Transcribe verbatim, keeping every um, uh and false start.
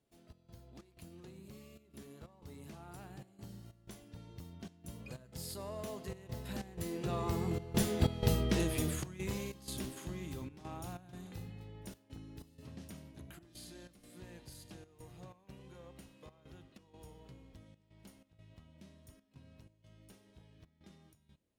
We can leave it all behind. That's all depending on if you're free to free your mind. The crucifix still hung up by the door.